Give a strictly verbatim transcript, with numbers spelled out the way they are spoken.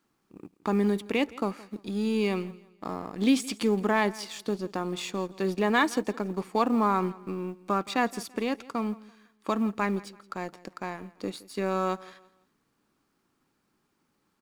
помянуть предков и э, листики убрать, что-то там еще. То есть для нас это как бы форма м, пообщаться с предком, форма памяти какая-то такая. То есть э,